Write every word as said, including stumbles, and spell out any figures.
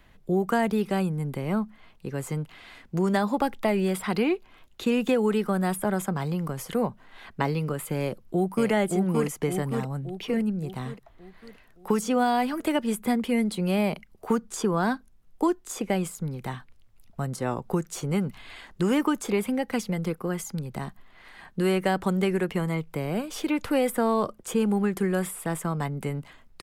오가리가 있는데요. 이것은 무나 호박다위의 살을 길게 오리거나 썰어서 말린 것으로 말린 것의 오그라진 네, 오글, 모습에서 오글, 나온 오글, 표현입니다. 오글, 오글, 고지와 형태가 비슷한 표현 중에 고치와 꼬치가 있습니다. 먼저 고치는 누에고치를 생각하시면 될 것 같습니다. 누에가 번데기로 변할 때 실을 토해서 제 몸을 둘러싸서 만든